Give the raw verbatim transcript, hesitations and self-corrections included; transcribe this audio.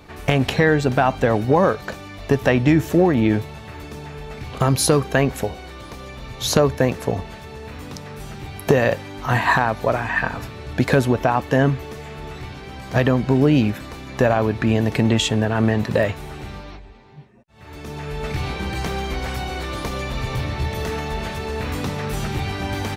and cares about their work that they do for you, I'm so thankful, so thankful that I have what I have. Because without them, I don't believe that I would be in the condition that I'm in today.